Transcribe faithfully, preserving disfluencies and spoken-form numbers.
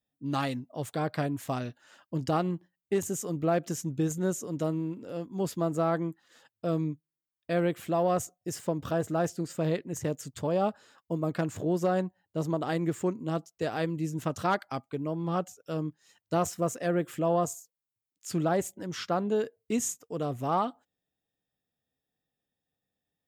Nein, auf gar keinen Fall. Und dann ist es und bleibt es ein Business und dann äh, muss man sagen, ähm, Ereck Flowers ist vom Preis-Leistungs-Verhältnis her zu teuer und man kann froh sein, dass man einen gefunden hat, der einem diesen Vertrag abgenommen hat. Ähm, das, was Ereck Flowers zu leisten imstande ist oder war,